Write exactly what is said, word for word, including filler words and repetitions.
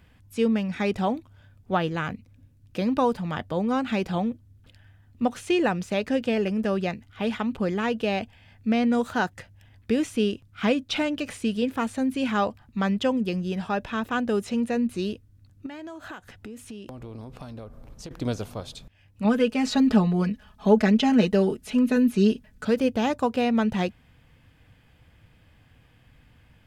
照明系統、圍欄、警報同埋保安系統。穆斯林社區嘅領導人喺坎培拉嘅 Manohak 表示，喺槍擊事件發生之後，民眾仍然害怕返到清真寺。Manohak 表示，我哋嘅信徒們好緊張嚟到清真寺，佢哋第一個嘅問題。